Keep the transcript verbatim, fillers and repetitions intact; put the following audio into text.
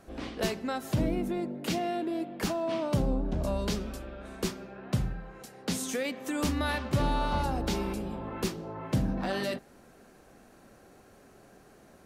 like my favorite chemical, straight through my body. I let